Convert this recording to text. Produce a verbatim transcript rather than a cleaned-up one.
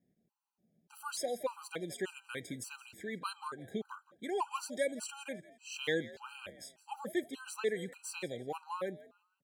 The first cell phone was demonstrated in nineteen seventy-three by Martin Cooper. You know what wasn't demonstrated? Shared plans. Over fifty years later, you can save on one line.